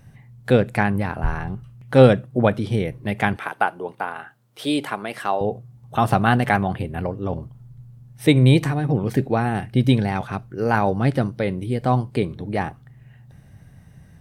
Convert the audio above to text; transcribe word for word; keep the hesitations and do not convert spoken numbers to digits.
เกิดการหย่าร้างเกิดอุบัติเหตุในการผ่าตัดดวงตาที่ทำให้เขาความสามารถในการมองเห็นลดลงสิ่งนี้ทำให้ผมรู้สึกว่าจริงๆแล้วครับเราไม่จำเป็นที่จะต้องเก่งทุกอย่าง